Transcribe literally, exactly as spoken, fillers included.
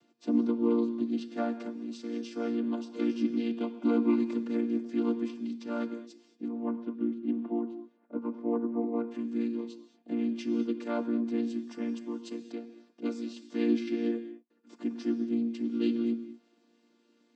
Some of the world's biggest car companies say Australia must urgently adopt globally competitive fuel efficiency targets if it wants to boost imports of affordable electric vehicles and ensure the carbon-intensive transport sector does its fair share of contributing to legally